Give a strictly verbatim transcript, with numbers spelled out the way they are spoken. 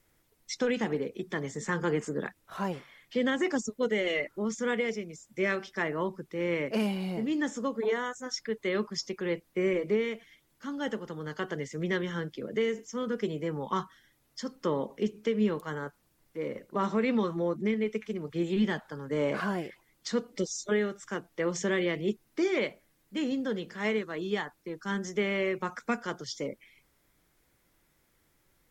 一人旅で行ったんですね、さんかげつぐらい。はい。で、なぜかそこでオーストラリア人に出会う機会が多くて、えー、でみんなすごく優しくてよくしてくれて、で、考えたこともなかったんですよ、南半球は。で、その時にでも、あ、ちょっと行ってみようかなって、ワーホリももう年齢的にもギリギリだったので、はい、ちょっとそれを使ってオーストラリアに行って、で、インドに帰ればいいやっていう感じで、バックパッカーとして